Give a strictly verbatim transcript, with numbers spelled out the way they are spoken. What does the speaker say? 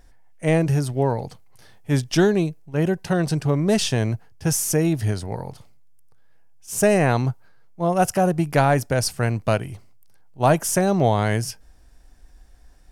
and his world. His journey later turns into a mission to save his world. Sam, well, that's got to be Guy's best friend, Buddy. Like Samwise,